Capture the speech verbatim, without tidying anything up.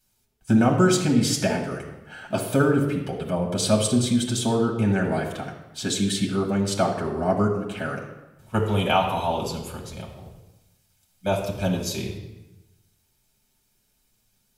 The numbers can be staggering. A third of people develop a substance use disorder in their lifetime, says U C Irvine's Doctor Robert McCarran. Crippling alcoholism, for example. Meth dependency.